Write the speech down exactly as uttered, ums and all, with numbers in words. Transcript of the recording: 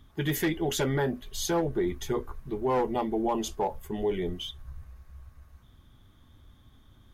The defeat also meant Selby took the world number one spot from Williams.